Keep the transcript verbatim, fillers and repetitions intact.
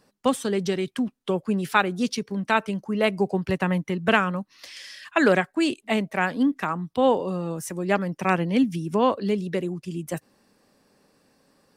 Posso leggere tutto, quindi fare dieci puntate in cui leggo completamente il brano? Allora, qui entra in campo, eh, se vogliamo entrare nel vivo, le libere utilizzazioni.